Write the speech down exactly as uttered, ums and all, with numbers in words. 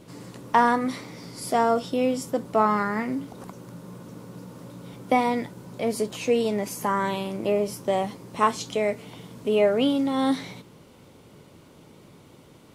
Um, so here's the barn. Then there's a tree in the sign. There's the pasture, the arena.